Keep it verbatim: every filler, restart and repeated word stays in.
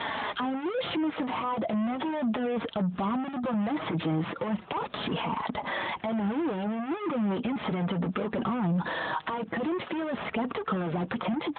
I knew she must have had another of those abominable messages, or thought she had, and really, remembering the incident of the broken arm, I couldn't feel as skeptical as I pretended